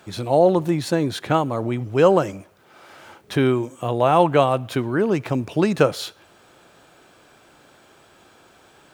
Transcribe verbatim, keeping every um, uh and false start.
And all of these things come. Are we willing to allow God to really complete us?